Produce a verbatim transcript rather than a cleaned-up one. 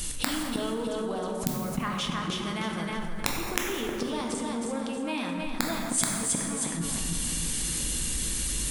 He loathed wealth more passion than ever. He believed less in the working man.